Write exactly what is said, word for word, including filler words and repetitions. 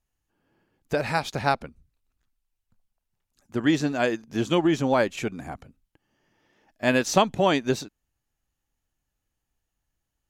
That has to happen. The reason I, there's no reason why it shouldn't happen. And at some point, this